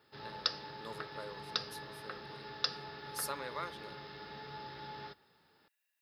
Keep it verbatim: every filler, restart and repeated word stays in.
новые правила финансового фэрплея. Самое важное